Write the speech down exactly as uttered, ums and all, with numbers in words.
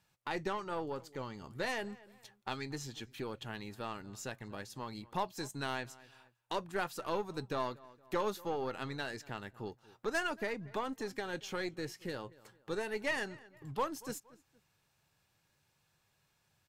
I don't know what's going on. Then, I mean, this is just pure Chinese Valorant in a second by Smoggy. Pops his knives, updrafts over the dog, goes forward. I mean, that is kind of cool. But then, okay, Bunt is going to trade this kill. But then again, Bunt's just...